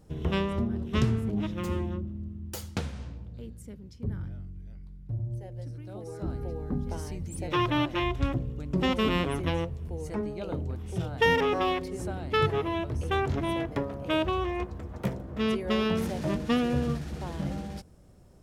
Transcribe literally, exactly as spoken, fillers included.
eight seventy-nine. Seven, four, five, see the yellow line. When people four, said the yellow wood sign, two, sign, eight, seven, eight, zero, seven, five.